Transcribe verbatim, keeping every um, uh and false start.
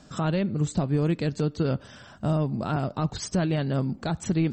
ხარე რუსთავი ორი კერძოდ აქვს ძალიან მკაცრი